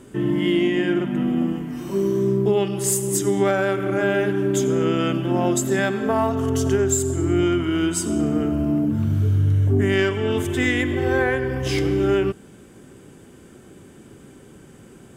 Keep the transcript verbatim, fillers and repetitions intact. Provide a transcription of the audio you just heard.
Uns zu erretten aus der Macht des Bösen. Er ruft die Menschen